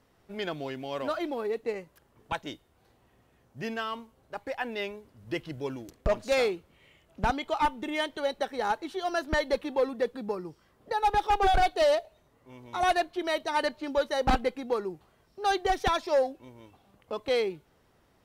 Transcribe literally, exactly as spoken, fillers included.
mina moy moro no imo yete pati dinam dape aneng deki bolu okay dami ko Adrian twenty jaar isi omes may deki bolu deki bolu dana be ko borete ala def ci may ta def ci mboy say ba deki bolu noy desha show okay